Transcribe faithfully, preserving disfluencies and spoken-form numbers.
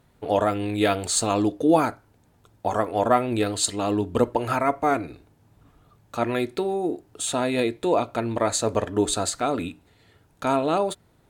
orang yang selalu kuat, orang-orang yang selalu berpengharapan. Karena itu, saya itu akan merasa berdosa sekali kalau